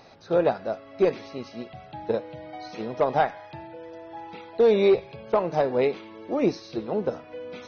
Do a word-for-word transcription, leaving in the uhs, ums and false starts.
车辆的电子信息的使用状态。对于状态为未使用的